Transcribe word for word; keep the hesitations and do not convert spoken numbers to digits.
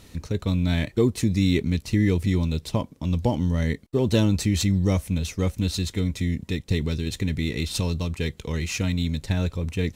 And click on that. Go to the material view on the top, on the bottom right. Scroll down until you see roughness. Roughness is going to dictate whether it's going to be a solid object or a shiny metallic object.